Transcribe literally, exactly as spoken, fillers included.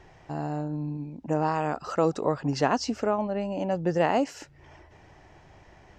Um, er waren grote organisatieveranderingen in het bedrijf.